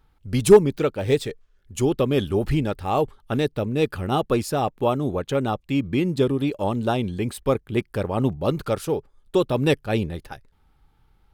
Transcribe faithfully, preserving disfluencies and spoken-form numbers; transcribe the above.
બીજો મિત્ર કહે છે, જો તમે લોભી ન થાઓ અને તમને ઘણા પૈસા આપવાનું વચન આપતી બિનજરૂરી ઓનલાઈન લિંક્સ પર ક્લિક કરવાનું બંધ કરશો તો તમને કંઈ નહીં થાય.